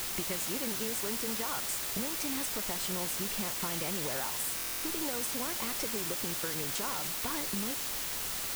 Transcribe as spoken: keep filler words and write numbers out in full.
Because you didn't use LinkedIn Jobs. LinkedIn has professionals you can't find anywhere else, including those who aren't actively looking for a new job, but might